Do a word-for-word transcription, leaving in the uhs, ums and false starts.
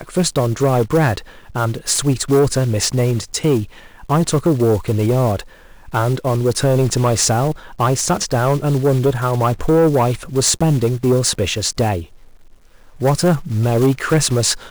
breakfast on dry bread and sweet water misnamed tea, I took a walk in the yard, and on returning to my cell I sat down and wondered how my poor wife was spending the auspicious day. What a Merry Christmas